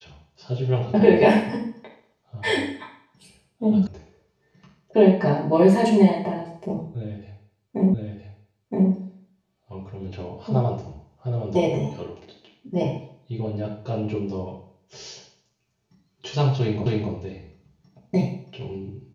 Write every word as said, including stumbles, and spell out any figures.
사주랑 그러니까 아, 음. 그러니까 뭘 사주냐에 따라서 또 네. 응. 네. 응. 어, 그러면 저 하나만 더 하나만 더 네네. 여쭤보죠. 네. 이건 약간 좀 더 추상적인 거인 건데 네. 좀